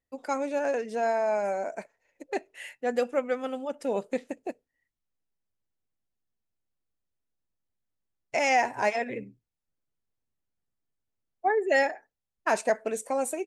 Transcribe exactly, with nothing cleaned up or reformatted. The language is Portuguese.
o carro já, já, já deu problema no motor. É, aí ele. Pois é. Acho que é por isso que ela aceitou.